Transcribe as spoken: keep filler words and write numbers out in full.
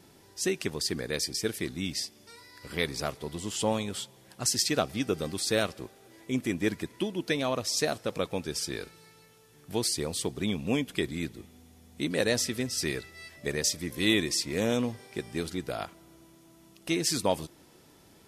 Sei que você merece ser feliz, realizar todos os sonhos, assistir a vida dando certo, entender que tudo tem a hora certa para acontecer. Você é um sobrinho muito querido e merece vencer, merece viver esse ano que Deus lhe dá. Que esses novos